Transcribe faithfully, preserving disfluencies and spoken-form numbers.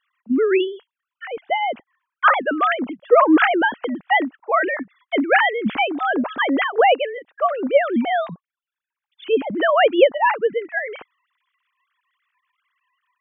Marie, I said, I've a mind to throw my muss in the fence corner and run and hang on behind that wagon that's going downhill. She had no idea that I was in earnest.